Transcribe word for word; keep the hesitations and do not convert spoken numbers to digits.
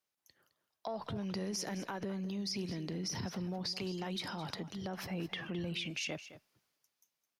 Aucklanders and other New Zealanders have a mostly light-hearted love-hate relationship.